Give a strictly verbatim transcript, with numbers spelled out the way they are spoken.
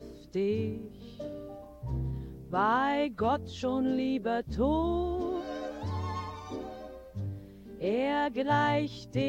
dich, bei Gott schon lieber tot. Er gleicht dem